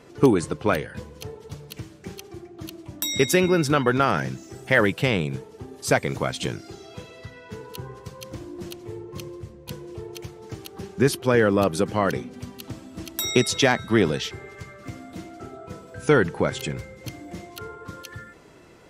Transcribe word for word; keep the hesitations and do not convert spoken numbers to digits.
Who is the player? It's England's number nine, Harry Kane. Second question. This player loves a party. It's Jack Grealish. Third question.